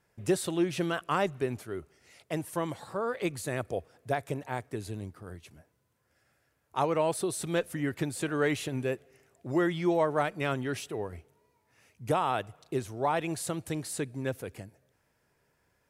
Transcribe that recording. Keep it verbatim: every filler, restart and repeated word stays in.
disillusionment I've been through. And from her example, that can act as an encouragement. I would also submit for your consideration that where you are right now in your story, God is writing something significant